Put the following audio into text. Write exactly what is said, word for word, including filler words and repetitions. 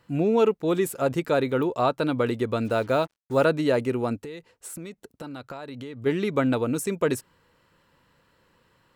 ಮೂವರು ಪೊಲೀಸ್ ಅಧಿಕಾರಿಗಳು ಆತನ ಬಳಿಗೆ ಬಂದಾಗ, ವರದಿಯಾಗಿರುವಂತೆ ಸ್ಮಿತ್ ತನ್ನ ಕಾರಿಗೆ ಬೆಳ್ಳಿ ಬಣ್ಣವನ್ನು ಸಿಂಪಡಿಸುತ್ತಿದ್ದನು.